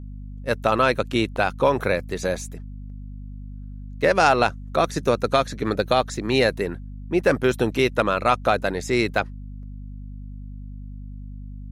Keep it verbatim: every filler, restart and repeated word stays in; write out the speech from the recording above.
että on aika kiittää konkreettisesti. Keväällä kaksituhattakaksikymmentäkaksi mietin, miten pystyn kiittämään rakkaitani siitä,